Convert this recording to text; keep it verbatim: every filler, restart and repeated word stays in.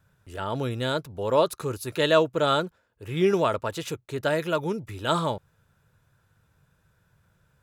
ह्या म्हयन्यांत बरोच खर्च केल्या उपरांत रीण वाडपाचे शक्यतायेक लागून भिलां हांव.